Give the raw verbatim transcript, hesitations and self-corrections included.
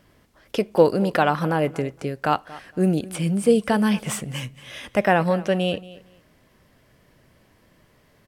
結構海から離れてるっていうか、海全然行かないですね。だから本当に